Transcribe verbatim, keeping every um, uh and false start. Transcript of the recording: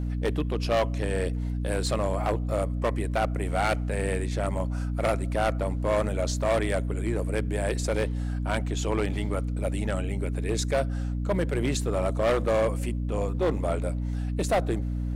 e tutto ciò che eh, sono uh, proprietà private, diciamo, radicata un po' nella storia, quello lì dovrebbe essere anche solo in lingua ladina o in lingua tedesca, come previsto dall'accordo Fitto-Dornwalder. È stato